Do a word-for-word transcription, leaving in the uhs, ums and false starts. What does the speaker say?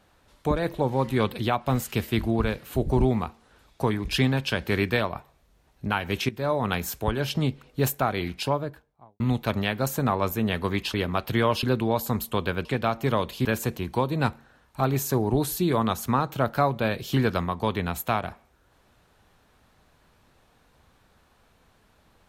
Poreklo vodi od japanske figure Fukuruma, koju čine četiri dela. Najveći deo, onaj spoljašnji, je stariji čovek, a unutar njega se nalaze njegovi člije matrioš. hiljadu osamsto devedeset datira od hiljaditih godina, ali se u Rusiji ona smatra kao da je hiljadama godina stara.